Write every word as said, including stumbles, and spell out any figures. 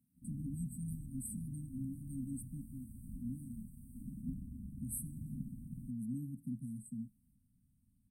compassion.